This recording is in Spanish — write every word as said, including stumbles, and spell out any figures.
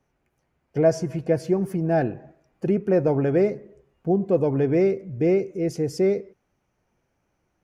Clasificación final doble u doble u doble u punto w b s c